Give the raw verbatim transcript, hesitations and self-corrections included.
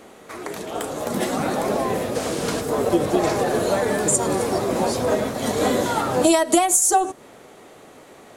E adesso